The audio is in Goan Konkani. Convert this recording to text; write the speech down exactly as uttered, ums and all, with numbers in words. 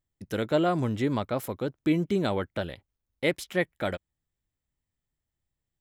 चित्रकला म्हणजे म्हाका फकत पेंटिंग आवडटालें, ऍबस्ट्रॅक्ट काडप.